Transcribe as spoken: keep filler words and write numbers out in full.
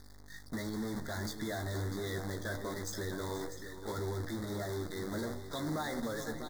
नई नई ब्रांच भी आने लगी है, मेट्रोपॉलिस ले लो और और भी नहीं आई है, मतलब कंबाइंड वर्जन